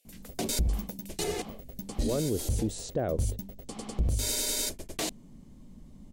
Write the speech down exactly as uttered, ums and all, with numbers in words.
One was too stout.